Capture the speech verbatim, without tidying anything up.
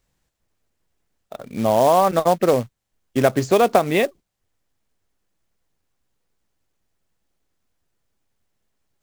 No, no, pero... ¿Y la pistola también?